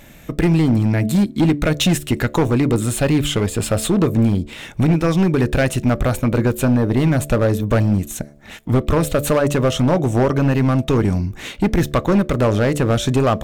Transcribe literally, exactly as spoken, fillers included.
При выпрямлении ноги или прочистке какого-либо засорившегося сосуда в ней вы не должны были тратить напрасно драгоценное время, оставаясь в больнице. Вы просто отсылаете вашу ногу в органы-ремонториум и преспокойно продолжаете ваши дела,